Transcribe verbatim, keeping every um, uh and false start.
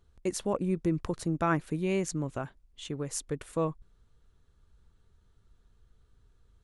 It's what you've been putting by for years, Mother, she whispered, for